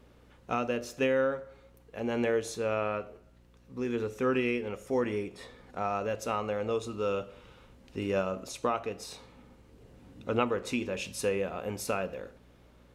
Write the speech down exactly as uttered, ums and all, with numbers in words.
uh, that's there, and then there's uh, I believe there's a thirty-eight and a forty-eight uh, that's on there, and those are the the uh, sprockets, a number of teeth I should say, uh, inside there.